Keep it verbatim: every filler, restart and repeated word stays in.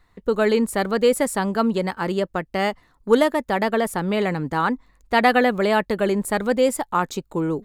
அமைப்புகளின் சர்வதேச சங்கம் என அறியப்பட்ட உலக தடகள சம்மேளனம் தான் தடகள விளையாட்டுகளின் சர்வதேச ஆட்சிக் குழு.